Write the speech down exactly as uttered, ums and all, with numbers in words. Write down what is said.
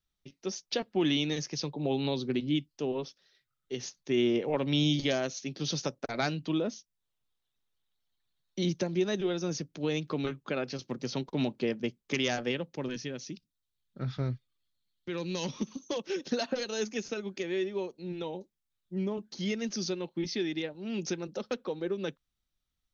estos chapulines que son como unos grillitos, este, hormigas, incluso hasta tarántulas. Y también hay lugares donde se pueden comer cucarachas porque son como que de criadero, por decir así. Ajá. Pero no, la verdad es que es algo que veo y digo, no, no, ¿quién en su sano juicio diría, "Mm, se me antoja comer una